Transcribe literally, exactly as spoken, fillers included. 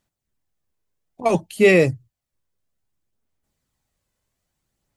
Qual que é?